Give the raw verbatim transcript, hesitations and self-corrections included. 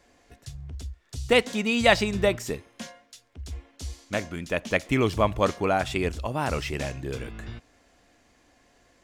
Tedd ki díjas indexet! Megbüntettek tilosban parkolásért a városi rendőrök.